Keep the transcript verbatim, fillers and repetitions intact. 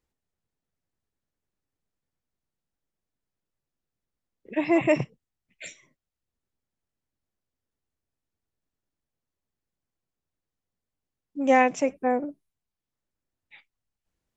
Gerçekten.